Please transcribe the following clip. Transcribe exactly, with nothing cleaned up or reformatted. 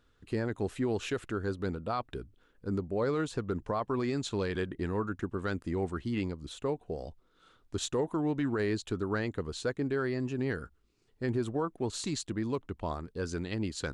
Mechanical fuel shifter has been adopted, and the boilers have been properly insulated in order to prevent the overheating of the stoke hole. The stoker will be raised to the rank of a secondary engineer, and his work will cease to be looked upon as in any sense